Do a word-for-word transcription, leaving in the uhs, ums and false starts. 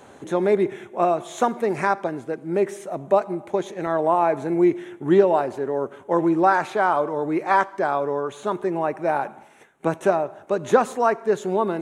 until maybe uh, something happens that makes a button push in our lives and we realize it, or or we lash out, or we act out, or something like that. But uh, but just like this woman,